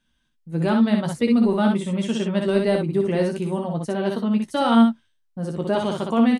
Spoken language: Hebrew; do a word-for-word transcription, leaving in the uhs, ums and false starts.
וגם מספיק מגוון בשביל מישהו שבאמת לא יודע בדיוק לאיזה כיוון הוא רוצה ללכת במקצוע, אז זה פותח לך כל מיני